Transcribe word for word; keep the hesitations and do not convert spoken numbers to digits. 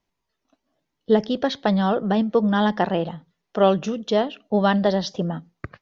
L'equip espanyol va impugnar la carrera, però els jutges ho van desestimar.